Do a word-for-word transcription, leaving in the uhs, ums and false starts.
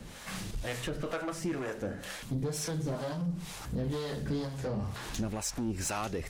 A jak často tak masírujete? deset za den, jak je klientela. Na vlastních zádech